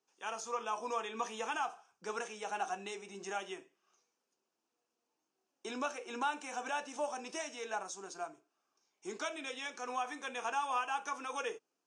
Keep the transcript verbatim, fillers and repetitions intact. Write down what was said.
يا رسول الله خنوا المخي يخناف قبرخي يخنا خنّي في دينجراجين المخ المان كي خبراتي فوق النتائج إلا رسول الإسلامي هن كن نجين كانوا وافين كن خدا وهذا كف نقوله